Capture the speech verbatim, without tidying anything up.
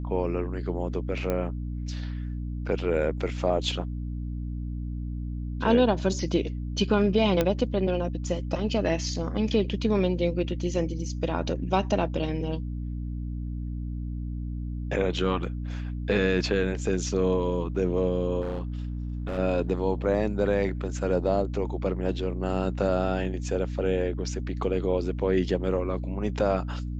quello è l'unico modo per, per, per farcela. Cioè, Allora forse ti, ti conviene, vatti a prendere una pizzetta, anche adesso, anche in tutti i momenti in cui tu ti senti disperato, vattela a prendere. hai ragione. Eh, cioè, nel senso, devo, eh, devo prendere, pensare ad altro, occuparmi la giornata, iniziare a fare queste piccole cose. Poi chiamerò la comunità